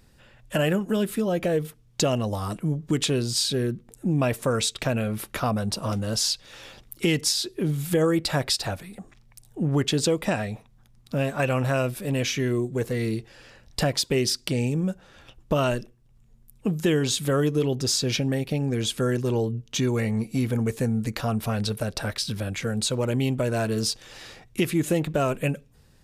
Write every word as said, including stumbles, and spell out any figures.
And I don't really feel like I've done a lot, which is uh, my first kind of comment on this. It's very text heavy, which is okay. I, I don't have an issue with a text-based game, but there's very little decision-making. There's very little doing even within the confines of that text adventure. And so what I mean by that is if you think about an